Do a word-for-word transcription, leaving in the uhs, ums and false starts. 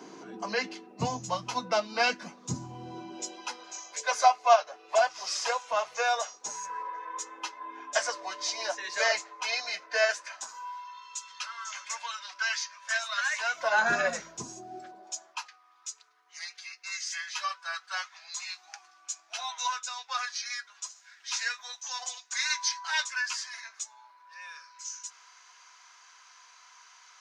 Amém? No banco da Meca. Fica safada, vai pro seu favela. Essas botinhas vem e me testa. Prova do teste, ela senta bem. Rick e C J tá comigo. O gordão bandido chegou com um beat agressivo.